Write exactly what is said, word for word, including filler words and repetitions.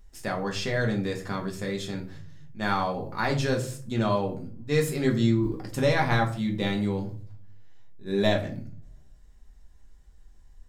that were shared in this conversation. Now, I just, you know, this interview, today I have for you Daniel Levin.